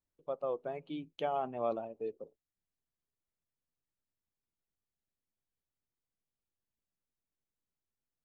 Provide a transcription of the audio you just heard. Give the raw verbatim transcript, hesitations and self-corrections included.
पता होता है कि क्या आने वाला है पेपर।